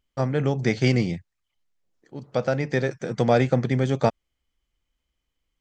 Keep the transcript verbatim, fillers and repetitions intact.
हमने लोग देखे ही नहीं है। उ- पता नहीं तेरे त- तुम्हारी कंपनी में जो काम